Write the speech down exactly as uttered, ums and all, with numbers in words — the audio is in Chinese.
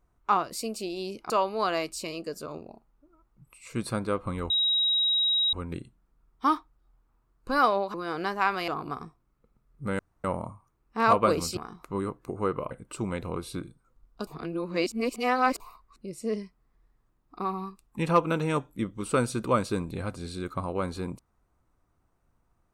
哦，星期一周末嘞，前一个周末去参加朋友婚礼。啊？朋友婚礼，那他们有吗？没有啊。还有鬼戏吗？不不会吧，触霉头的事。哦，如回也是。哦，因为他那天又也不算是万圣节，他只是刚好万圣节。